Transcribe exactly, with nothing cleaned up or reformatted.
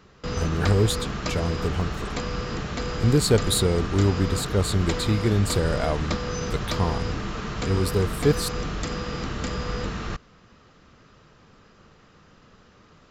I'm your host, Jonathan Humphrey. In this episode, we will be discussing the Tegan and Sara album, The Con. It was their fifth...